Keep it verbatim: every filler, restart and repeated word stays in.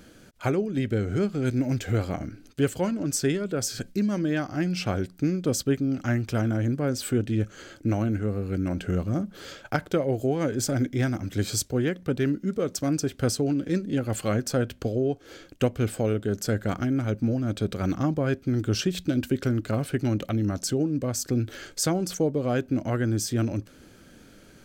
Hallo liebe Hörerinnen und Hörer, wir freuen uns sehr, dass immer mehr einschalten, deswegen ein kleiner Hinweis für die neuen Hörerinnen und Hörer. Akte Aurora ist ein ehrenamtliches Projekt, bei dem über zwanzig Personen in ihrer Freizeit pro Doppelfolge circa eineinhalb Monate dran arbeiten, Geschichten entwickeln, Grafiken und Animationen basteln, Sounds vorbereiten, organisieren und